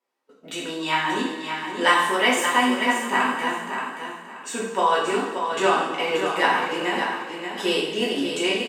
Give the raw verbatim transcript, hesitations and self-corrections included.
Gimignani, La foresta incantata. Sul podio John L. Gardiner che dirige